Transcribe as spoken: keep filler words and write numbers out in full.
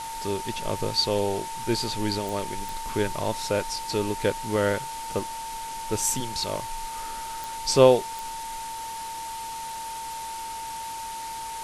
to each other. So this is the reason why we need to create an offset to look at where the, the seams are. So